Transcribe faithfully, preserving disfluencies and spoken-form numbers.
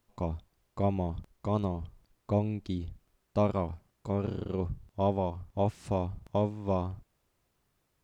ka, kama, kana, kangi, tara, karru, ava, ahva, avva